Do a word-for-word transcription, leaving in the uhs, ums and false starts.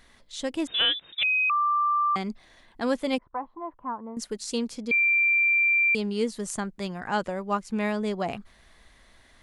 shook his head, and with an expression of countenance which seemed to be amused with something or other, walked merrily away.